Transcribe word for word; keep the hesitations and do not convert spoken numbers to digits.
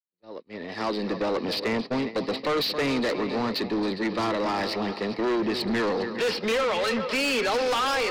development and housing development standpoint, but the first thing that we're going to do is revitalize Lincoln through this mural. This mural, indeed, alive.